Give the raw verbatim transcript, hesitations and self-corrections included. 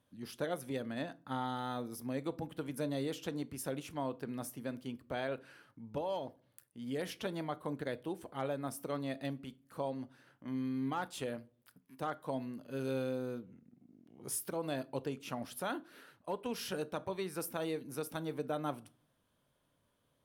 Już teraz wiemy, a z mojego punktu widzenia jeszcze nie pisaliśmy o tym na steven king kropka p l, bo jeszcze nie ma konkretów, ale na stronie empik kropka com macie taką yy, stronę o tej książce. Otóż ta powieść zostaje, zostanie wydana w